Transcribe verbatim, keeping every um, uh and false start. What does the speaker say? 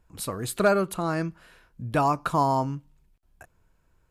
I'm sorry, stratotime dot com.